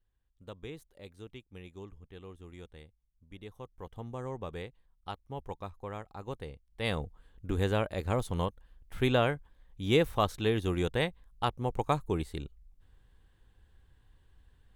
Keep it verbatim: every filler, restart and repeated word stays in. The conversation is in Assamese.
দ্য বেষ্ট এক্সোটিক মেৰিগোল্ড হোটেলৰ জৰিয়তে বিদেশত প্ৰথমবাৰৰ বাবে আত্মপ্ৰকাশ কৰাৰ আগতে তেওঁ দুহেজাৰ এঘাৰ চনত থ্ৰিলাৰ য়ে ফাছলেৰ জৰিয়তে আত্মপ্ৰকাশ কৰিছিল।